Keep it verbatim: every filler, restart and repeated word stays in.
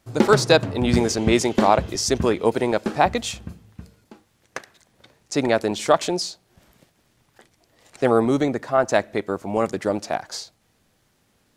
The first step in using this amazing product is simply opening up the package, taking out the instructions, then removing the contact paper from one of the drum tacks.